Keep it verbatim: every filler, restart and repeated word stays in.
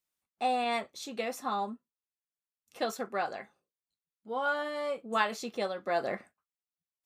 And she goes home, kills her brother. What? Why does she kill her brother?